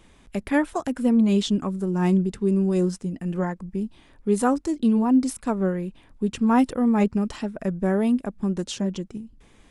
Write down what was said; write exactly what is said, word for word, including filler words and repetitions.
A careful examination of the line between Willesden and Rugby resulted in one discovery which might or might not have a bearing upon the tragedy.